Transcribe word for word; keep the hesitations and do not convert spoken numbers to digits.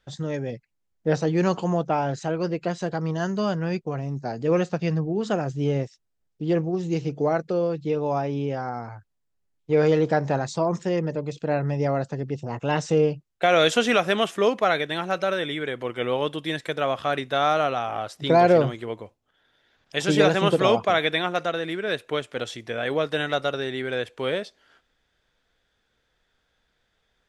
las nueve. Desayuno como tal, salgo de casa caminando a nueve y cuarenta. Llego a la estación de bus a las diez. Pillo el bus diez y cuarto, llego ahí a... Llego ahí a Alicante a las once, me tengo que esperar media hora hasta que empiece la clase. Claro, eso sí lo hacemos flow para que tengas la tarde libre, porque luego tú tienes que trabajar y tal a las cinco, si no Claro, me equivoco. Eso sí, sí yo lo a las hacemos cinco flow trabajo. para que tengas la tarde libre después, pero si te da igual tener la tarde libre después,